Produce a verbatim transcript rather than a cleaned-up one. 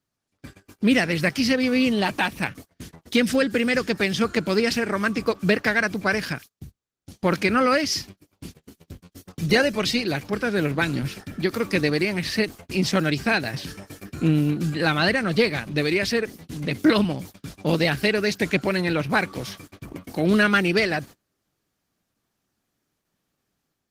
Mira, desde aquí se ve bien la taza. ¿Quién fue el primero que pensó que podía ser romántico ver cagar a tu pareja? Porque no lo es. Ya de por sí, las puertas de los baños, yo creo que deberían ser insonorizadas. La madera no llega, debería ser de plomo o de acero de este que ponen en los barcos, con una manivela.